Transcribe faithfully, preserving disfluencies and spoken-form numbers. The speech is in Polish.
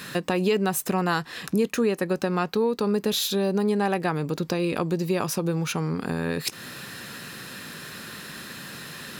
ta jedna strona nie czuje tego tematu, to my też no, nie nalegamy, bo tutaj obydwie osoby muszą...